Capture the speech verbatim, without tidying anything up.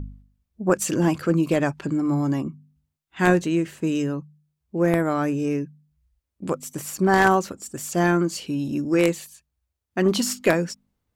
What's it like when you get up in the morning? How do you feel? Where are you? What's the smells? What's the sounds? Who are you with? And just go